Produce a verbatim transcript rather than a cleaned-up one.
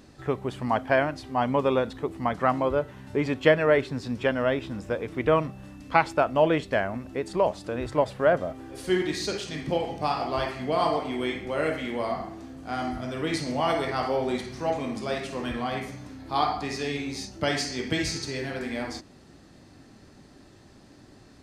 Cook was from my parents. My mother learned to cook from my grandmother. These are generations and generations that if we don't pass that knowledge down, it's lost, and it's lost forever. Food is such an important part of life. You are what you eat, wherever you are. Um, and the reason why we have all these problems later on in life, heart disease, basically obesity and everything else,